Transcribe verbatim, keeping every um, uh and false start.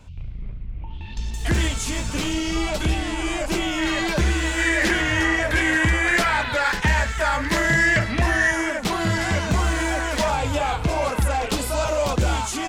Кричи три, три, три, три, бригада, это мы, мы, мы, мы, твоя порция кислорода.